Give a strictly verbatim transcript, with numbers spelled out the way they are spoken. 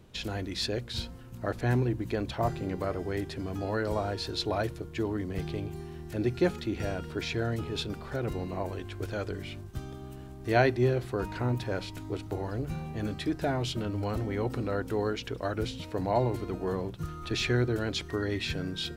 ninety-six, our family began talking about a way to memorialize his life of jewelry making and the gift he had for sharing his incredible knowledge with others. The idea for a contest was born, and in two thousand one we opened our doors to artists from all over the world to share their inspirations